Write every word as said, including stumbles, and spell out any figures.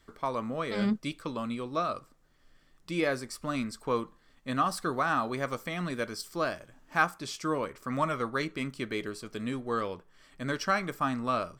Palomoya, mm. Decolonial Love. Diaz explains, quote, "In Oscar Wilde, we have a family that has fled, half destroyed, from one of the rape incubators of the New World, and they're trying to find love.